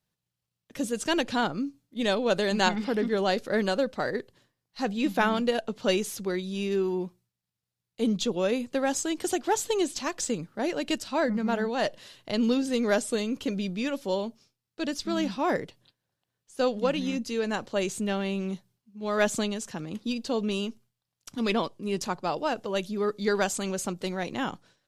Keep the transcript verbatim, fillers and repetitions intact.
because it's going to come, you know, whether in that part of your life or another part. Have you mm-hmm. found a place where you enjoy the wrestling? Because like wrestling is taxing, right? Like it's hard mm-hmm. no matter what. And losing wrestling can be beautiful, but it's really mm-hmm. hard. So what mm-hmm. do you do in that place knowing more wrestling is coming? You told me, and we don't need to talk about what, but like you were, you're wrestling with something right now.